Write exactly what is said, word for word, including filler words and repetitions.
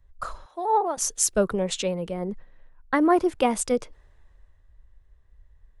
"Course," spoke Nurse Jane again. "I might have guessed it."